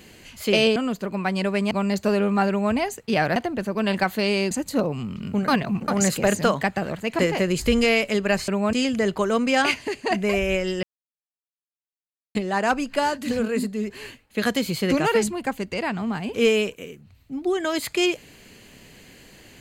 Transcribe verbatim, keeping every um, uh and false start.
Sí, eh, nuestro compañero venía con esto de los madrugones y ahora te empezó con el café. Has hecho un, un, bueno, un, un experto. Un catador de café. Te, te distingue el Brasil del Colombia, del el arábica. De los, fíjate si sé de Tú café. No eres muy cafetera, ¿no, Mai? Eh, eh, bueno, es que